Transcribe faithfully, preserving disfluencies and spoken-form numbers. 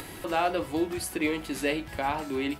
Rodada, voo do estreante Zé Ricardo, ele